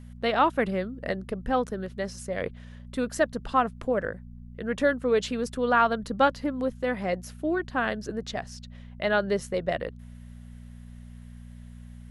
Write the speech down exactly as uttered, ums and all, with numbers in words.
They offered him, and compelled him, if necessary, to accept a pot of porter, in return for which he was to allow them to butt him with their heads four times in the chest, and on this they betted.